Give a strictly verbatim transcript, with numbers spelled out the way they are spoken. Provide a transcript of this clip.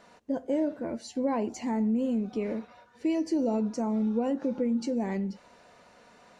The aircraft's right-hand main gear failed to lock down while preparing to land.